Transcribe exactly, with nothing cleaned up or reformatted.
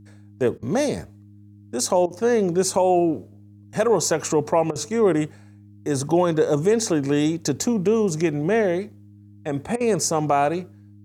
that, man, this whole thing, this whole heterosexual promiscuity is going to eventually lead to two dudes getting married and paying somebody